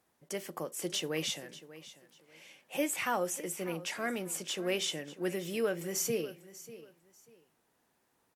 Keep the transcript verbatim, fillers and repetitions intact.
difficult situation. His house is in a charming situation with a view of the sea.